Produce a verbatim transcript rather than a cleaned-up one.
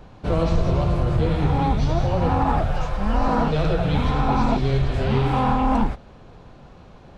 Across the one for getting the beach supported. The other beach is here today.